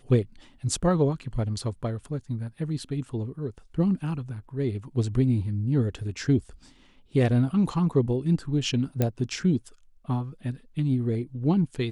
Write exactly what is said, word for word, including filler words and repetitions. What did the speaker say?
Wait, and Spargo occupied himself by reflecting that every spadeful of earth thrown out of that grave was bringing him nearer to the truth. He had an unconquerable intuition that the truth of, at any rate, one faith